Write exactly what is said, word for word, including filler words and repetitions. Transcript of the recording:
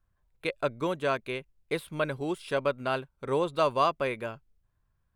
ਕਿ ਅੱਗੋਂ ਜਾ ਕੇ ਇਸ ਮਨਹੂਸ ਸ਼ਬਦ ਨਾਲ ਰੋਜ਼ ਦਾ ਵਾਹ ਪਏਗਾ.